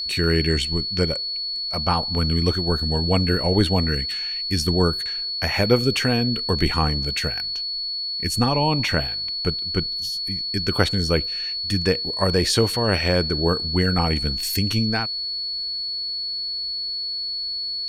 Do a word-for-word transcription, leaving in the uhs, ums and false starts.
curators that about when we look at work and we're wonder, always wondering, is the work ahead of the trend or behind the trend? It's not on trend, but but the question is like, did they are they so far ahead that we're we're not even thinking that?